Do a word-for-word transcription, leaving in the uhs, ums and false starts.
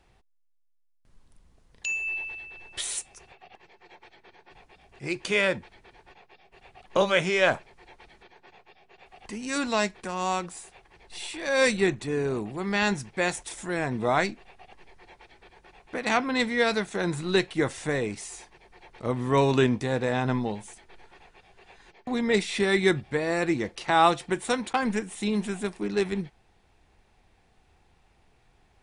Psst. Hey, kid. Over here. Do you like dogs? Sure you do. We're man's best friend, right? But how many of your other friends lick your face? Of rolling dead animals. We may share your bed or your couch, but sometimes it seems as if we live in